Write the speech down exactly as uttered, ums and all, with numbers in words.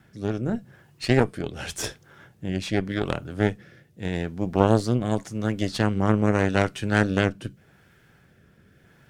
larını şey yapıyorlardı, yaşayabiliyorlardı ve e, bu boğazın altından geçen Marmaraylar, tüneller, tüp